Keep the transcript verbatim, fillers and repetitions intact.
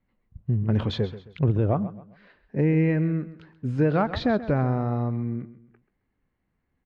אני חושב. אבל זה רע? זה רק שאתה...